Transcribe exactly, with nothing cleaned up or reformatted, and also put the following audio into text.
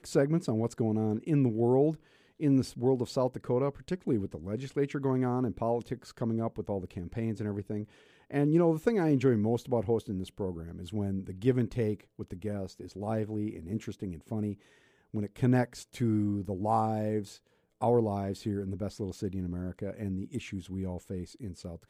segments on what's going on in the world, in this world of South Dakota, particularly with the legislature going on and politics coming up with all the campaigns and everything. And, you know, the thing I enjoy most about hosting this program is when the give and take with the guest is lively and interesting and funny, when it connects to the lives, our lives here in the best little city in America and the issues we all face in South Dakota.